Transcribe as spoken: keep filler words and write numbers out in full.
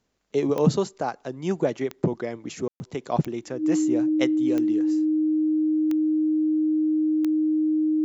It will also start a new graduate program which will take off later this year at the earliest.